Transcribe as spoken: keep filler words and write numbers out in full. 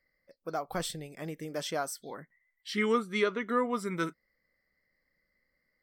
without questioning anything that she asked for. She was, the other girl was in the